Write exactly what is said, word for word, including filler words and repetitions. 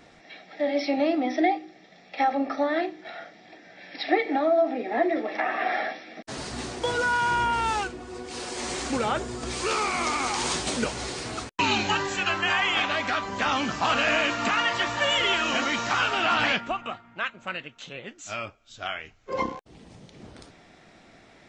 That is your name, isn't it? Calvin Klein? It's written all over your underwear. Mulan! Mulan? No. What's in the name? And I got downhearted. How did you feel? Every time that I... Hey, Pumbaa, not in front of the kids. Oh, sorry.